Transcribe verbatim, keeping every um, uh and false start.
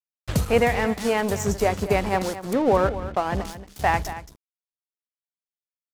Hey there, M P M. This is Jackie Van Ham with your Fun Fact.